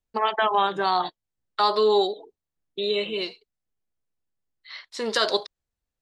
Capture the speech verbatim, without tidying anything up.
맞아, 맞아. 나도 이해해. 진짜